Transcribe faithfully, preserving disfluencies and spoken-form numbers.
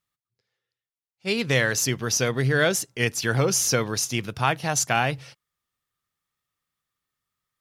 Hey there, super sober heroes. It's your host, Sober Steve, the podcast guy.